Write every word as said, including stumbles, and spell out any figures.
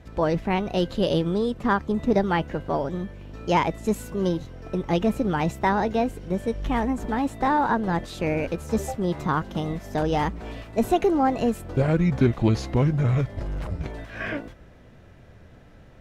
boyfriend, aka me talking to the microphone. Yeah, it's just me. In, I guess in my style, I guess. Does it count as my style? I'm not sure. It's just me talking. So yeah. The second one is Daddy Dickless by Nat.